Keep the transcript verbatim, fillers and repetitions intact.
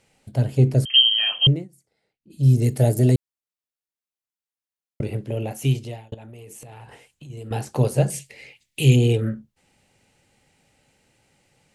tarjetas y detrás de la, por ejemplo, la silla, la mesa y demás cosas. Em,